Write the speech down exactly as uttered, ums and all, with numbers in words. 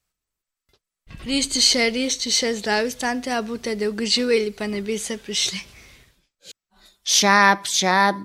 Rišči še, rišči še, zdravi stante, a boste dolgo živeli, pa ne bi se prišli. Šap, šap,